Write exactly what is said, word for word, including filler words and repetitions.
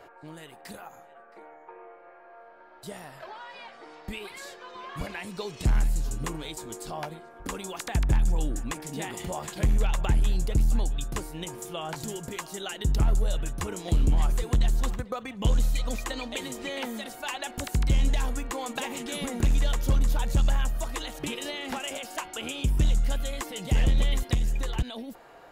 Gonna let it go. Yeah, bitch. When I he go down since we knew them Ace retarded. Brody watch that back road, make a yeah. nigga bark. Heard you out by he ain't dead smoke, these pussy niggas flaws. Do a bitch just like the dark web and put him on the market. Say with that switch, big bro, be bold as shit, gon' stand on business then. Ain't satisfied, that pussy stand down, we going back yeah. again. We bling it up, Trody try to jump behind, fuck it, let's get it in. Caught a headshot, but he ain't feel it cause of his adrenaline. Standing still, I know who